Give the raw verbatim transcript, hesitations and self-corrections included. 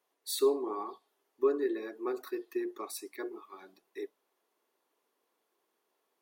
Soma, bon élève maltraité par ses camarades et